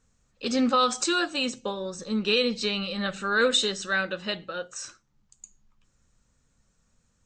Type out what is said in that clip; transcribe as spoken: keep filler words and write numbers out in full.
It involves two of these bulls engaging in a ferocious round of headbutts.